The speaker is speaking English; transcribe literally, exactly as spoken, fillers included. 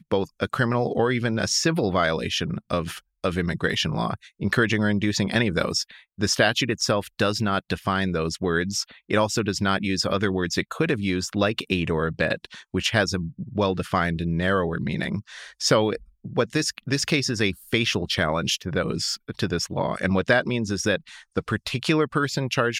both a criminal or even a civil violation of, of immigration law, encouraging or inducing any of those. The statute itself does not define those words. It also does not use other words it could have used, like aid or abet, which has a well-defined and narrower meaning. So what this this case is a facial challenge to those to this law. And what that means is that the particular person charged